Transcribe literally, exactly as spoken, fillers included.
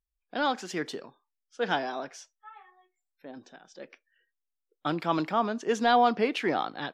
And Alex is here too. Say hi, Alex. Hi, Alex. Fantastic. Uncommon Commons is now on Patreon at